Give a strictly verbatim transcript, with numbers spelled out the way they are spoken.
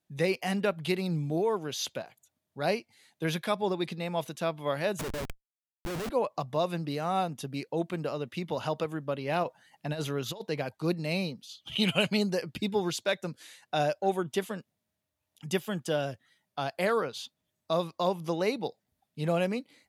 they end up getting more respect, right? There's a couple that we could name off the top of our heads that they, they go above and beyond to be open to other people, help everybody out. And as a result, they got good names. You know what I mean? That people respect them uh, over different, different uh, uh, eras of, of the label. You know what I mean?